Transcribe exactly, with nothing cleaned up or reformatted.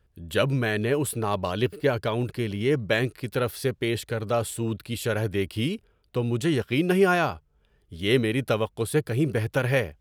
جب میں نے اس نابالغ کے اکاؤنٹ کے لیے بینک کی طرف سے پیش کردہ سود کی شرح دیکھی تو مجھے یقین نہیں آیا۔ یہ میری توقع سے کہیں بہتر ہے۔